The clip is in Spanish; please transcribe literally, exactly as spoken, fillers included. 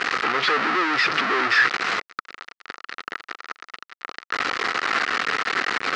No sé, ¿tú qué dices? ¿Tú qué dices?